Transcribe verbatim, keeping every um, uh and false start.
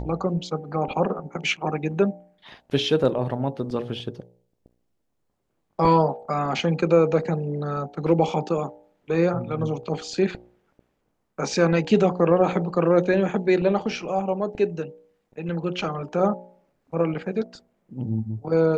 مطلقا بسبب الجو الحر، أنا ما بحبش الحر جدا. في الشتاء الاهرامات تتزار في الشتاء. اه عشان كده ده كان آه، تجربة خاطئة ليا، اللي أنا مم. زرتها في الصيف. بس يعني أكيد هكررها، أحب أكررها تاني، وأحب إن أنا أخش الأهرامات جدا، لأن ما كنتش عملتها المرة اللي فاتت. مم.